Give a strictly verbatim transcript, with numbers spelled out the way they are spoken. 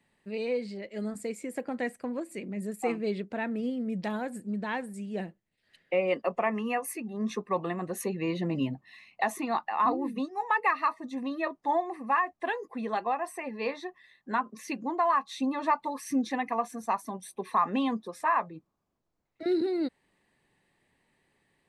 Veja, eu não sei se isso acontece com você, mas a Hã. cerveja pra mim me dá az me dá azia. Eh, pra mim é o seguinte o problema da cerveja menina, assim ó, a o Hum. vinho uma garrafa de vinho eu tomo vai tranquila, agora a cerveja, na segunda latinha eu já tô sentindo aquela sensação de estufamento, sabe? Uhum.